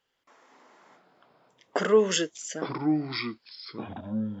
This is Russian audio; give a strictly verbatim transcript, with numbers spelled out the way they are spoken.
кружится